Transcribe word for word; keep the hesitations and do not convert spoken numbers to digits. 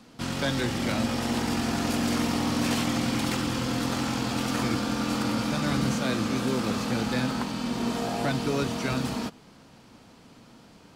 Fender's gone. Fender on this side as usual, but it's got a dent. Front door's junk.